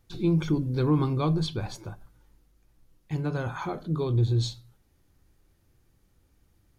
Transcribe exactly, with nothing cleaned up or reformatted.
include the Roman goddess Vesta and other earth goddesses.